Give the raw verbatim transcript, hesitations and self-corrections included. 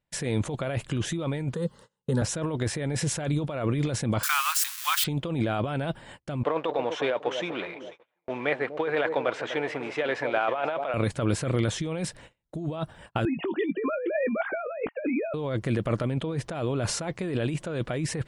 se enfocará exclusivamente en hacer lo que sea necesario para abrir las embajadas en Washington y La Habana tan pronto como sea posible. Un mes después de las conversaciones iniciales en La Habana para restablecer relaciones, Cuba ha dicho que el tema de la embajada está ligado a que el Departamento de Estado la saque de la lista de países